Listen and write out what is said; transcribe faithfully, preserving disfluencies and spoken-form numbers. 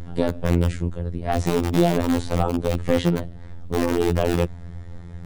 Gap पड़ना शुरू कर दिया। ऐसे इंडिया अलैहिस्सलाम का एक फैशन है, उन्होंने ये दाढ़ी